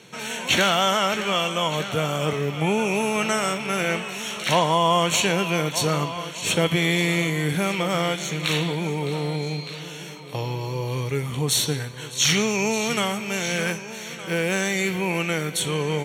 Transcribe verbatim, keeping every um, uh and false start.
کربلا درمونم عاشقتم شبیه مجنون آره حسین جونم ایوون تو